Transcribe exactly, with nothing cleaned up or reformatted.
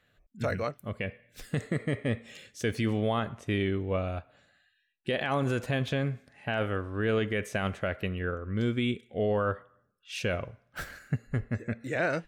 Sorry, mm-hmm. go on. Okay. So if you want to uh, get Alan's attention, have a really good soundtrack in your movie or show. Yeah.